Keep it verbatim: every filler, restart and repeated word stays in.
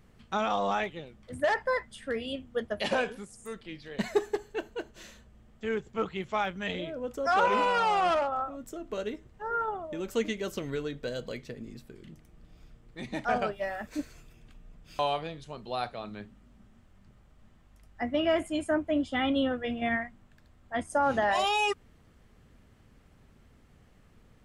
I don't like it. Is that that tree with the face? Yeah, it's a spooky tree. Dude, spooky five me. Hey, what's up, buddy? Oh! What's up, buddy? Oh! He looks like he got some really bad, like, Chinese food. Oh, yeah. Oh, everything just went black on me. I think I see something shiny over here. I saw that. Oh!